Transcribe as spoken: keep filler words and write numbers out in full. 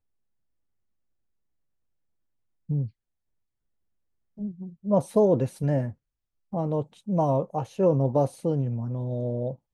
うん。まあそうですね。あの、ちまあ足を伸ばすにも、あの、